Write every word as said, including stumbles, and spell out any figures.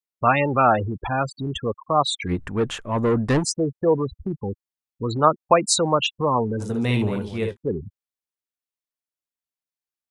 By and by he passed into a cross-street which, although densely filled with people, was not quite so much thronged as the main one he had quitted.